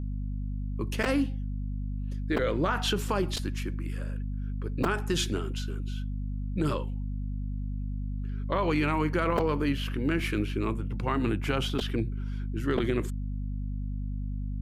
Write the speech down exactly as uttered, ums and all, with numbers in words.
Okay? There are lots of fights that should be had, but not this nonsense. No. Oh, well, you know, we got all of these commissions. You know, the Department of Justice can, is really going to